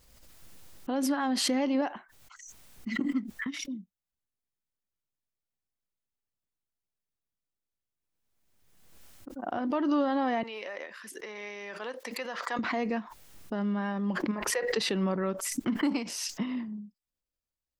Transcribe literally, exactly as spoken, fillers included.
خلاص بقى مشيها لي بقى. برضو انا يعني خس... إيه، غلطت كده في كام حاجة، فما ما ما كسبتش المرة دي. ماشي.